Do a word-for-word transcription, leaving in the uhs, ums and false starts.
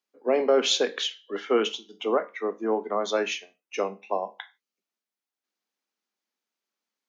Rainbow Six refers to the director of the organization, John Clark.